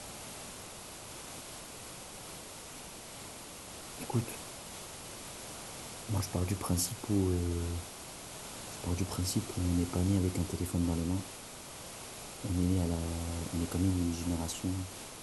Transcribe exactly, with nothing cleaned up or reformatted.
Écoute, moi je pars du principe où euh, je pars du principe où on n'est pas né avec un téléphone dans les mains. On est né à la, on est quand même une génération